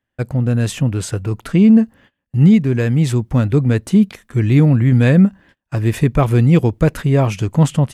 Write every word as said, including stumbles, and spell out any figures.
la condamnation de sa doctrine, ni de la mise au point dogmatique que Léon lui-même avait fait parvenir au patriarche de Constantinople